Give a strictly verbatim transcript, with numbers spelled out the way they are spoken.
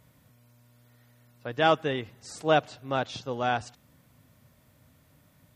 So I doubt they slept much the last